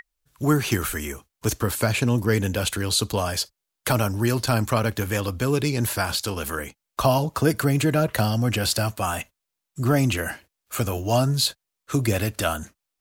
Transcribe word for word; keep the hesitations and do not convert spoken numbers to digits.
We're here for you with professional-grade industrial supplies. Count on real-time product availability and fast delivery. Call, click Grainger dot com, or just stop by. Grainger, for the ones who get it done.